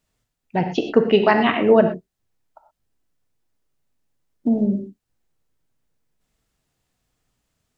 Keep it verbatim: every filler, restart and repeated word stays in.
là chị cực kỳ quan ngại luôn. Ừ.